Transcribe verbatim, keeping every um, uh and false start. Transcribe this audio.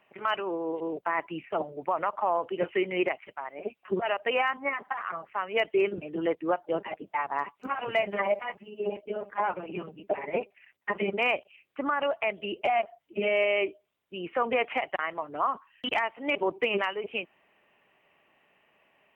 ကျမတို့ပါတီဆောင်ပေါ့နော်ခေါ်ပြီးတော့ဆွေးနွေးတာဖြစ်ပါတယ်သူကတော့တရားမျှတအောင်ဆောင်ရွက်ပေးမယ်လို့လည်းသူကပြောထားတာပါကျမတို့လည်းနိုင်တာဒီပြောကားတော့ယုံကြည်ပါတယ်ဒါပေမဲ့ကျမတို့ N D F ရဲ့ဒီဆုံးဖြတ်ချက်အတိုင်းပေါ့နော်ဒီအစနစ်ကိုတင်လာလို့ရှိရင်